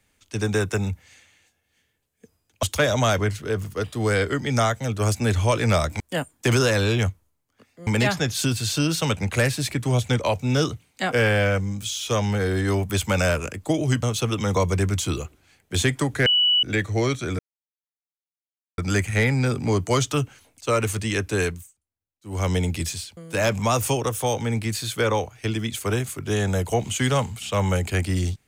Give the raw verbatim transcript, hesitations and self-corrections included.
Det er den der, den frustrerer mig, at du er øm i nakken, eller du har sådan et hold i nakken. Ja. Det ved alle jo. Men ja. Ikke sådan et side til side, som er den klassiske. Du har sådan et op-ned, ja. øh, som øh, jo, hvis man er god hyper, så ved man godt, hvad det betyder. Hvis ikke du kan lægge hovedet, eller lægge hagen ned mod brystet, så er det fordi, at øh, du har meningitis. Mm. Der er meget få, der får meningitis hvert år, heldigvis for det, for det er en uh, grum sygdom, som uh, kan give